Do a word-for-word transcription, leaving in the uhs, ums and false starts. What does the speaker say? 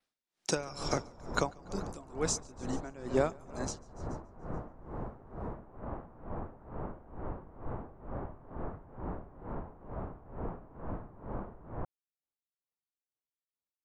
Uttarakhand, dans l'ouest de l'Himalaya, en Asie.